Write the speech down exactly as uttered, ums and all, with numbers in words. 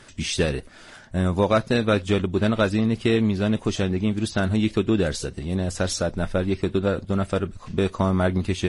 بیشتره. واقعا و جالب بودن قضیه اینه که میزان کشندگی این ویروس تنها یک تا دو درصده، یعنی از هر صد نفر یک تا دو, دو نفر به کام مرگ میکشه